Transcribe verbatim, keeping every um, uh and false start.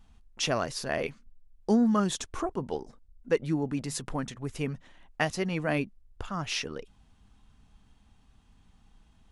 shall I say, almost probable that you will be disappointed with him, at any rate partially.